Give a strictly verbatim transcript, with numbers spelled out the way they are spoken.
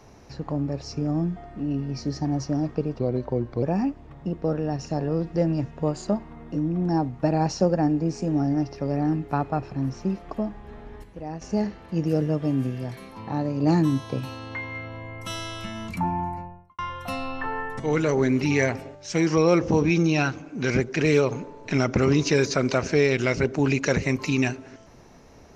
su conversión y su sanación espiritual y corporal, y por la salud de mi esposo. Y un abrazo grandísimo a nuestro gran Papa Francisco. Gracias y Dios los bendiga. Adelante. Hola, buen día. Soy Rodolfo Viña de Recreo, en la provincia de Santa Fe, en la República Argentina.